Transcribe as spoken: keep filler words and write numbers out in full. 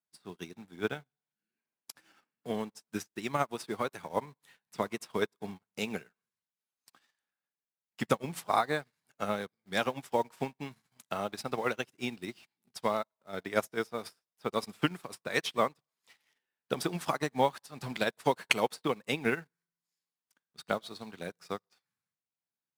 so reden würde. Und das Thema, was wir heute haben, zwar geht es heute um Engel. Es gibt eine Umfrage, äh, mehrere Umfragen gefunden, äh, die sind aber alle recht ähnlich. Und zwar äh, die erste ist aus zweitausendfünf aus Deutschland. Da haben sie eine Umfrage gemacht und haben die Leute gefragt, glaubst du an Engel? Was glaubst du, was haben die Leute gesagt?